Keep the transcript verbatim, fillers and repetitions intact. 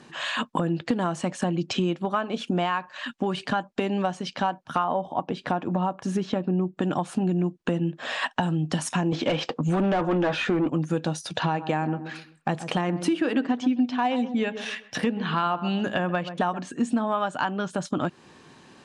Und genau, Sexualität, woran ich merke, wo ich gerade bin, was ich gerade brauche, ob ich gerade überhaupt sicher genug bin, offen genug bin. Ähm, das fand ich echt wunder, wunderschön und würde das total gerne als kleinen psychoedukativen Teil hier drin haben, äh, weil ich glaube, das ist nochmal was anderes, das von euch